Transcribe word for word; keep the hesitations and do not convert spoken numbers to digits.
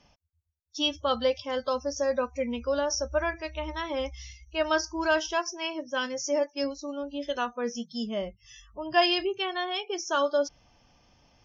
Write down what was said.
Chief public health officer doctor Nicola सपरर का कहना है कि मज़कूरा शख्स ने हिफ्ज़ान सेहत के उसूलों की खिलाफ वर्जी की है। उनका यह भी कहना है कि साउथ